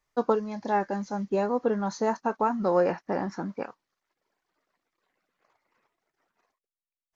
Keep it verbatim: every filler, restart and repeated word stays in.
por mientras acá en Santiago, pero no sé hasta cuándo voy a estar en Santiago.